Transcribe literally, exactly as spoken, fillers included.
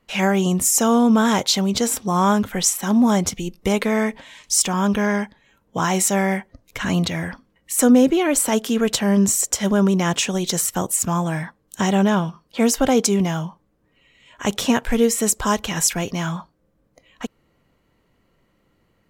carrying so much, and we just long for someone to be bigger, stronger, wiser, kinder. So maybe our psyche returns to when we naturally just felt smaller. I don't know. Here's what I do know. I can't produce this podcast right now.